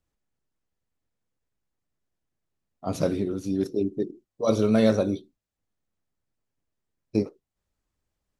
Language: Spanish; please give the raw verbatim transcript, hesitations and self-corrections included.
A salir, sí, es que que Barcelona iba a salir. Sí.